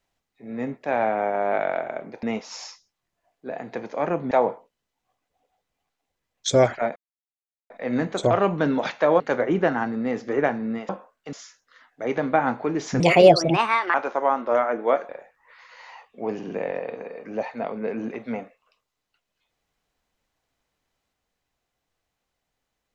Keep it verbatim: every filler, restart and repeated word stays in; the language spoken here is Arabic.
ان انت بتناس، لا انت بتقرب من محتوى. صح. فان انت صح. تقرب من محتوى انت بعيدا عن الناس، بعيد عن الناس، بعيدا بقى عن كل دي السلبيات حقيقة اللي بصراحة. قلناها، ما عدا طبعا ضياع الوقت واللي احنا قلنا الادمان.